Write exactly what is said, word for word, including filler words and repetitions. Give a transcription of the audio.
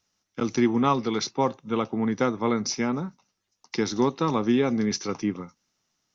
El Tribunal de l'Esport de la Comunitat Valenciana, que esgota la via administrativa.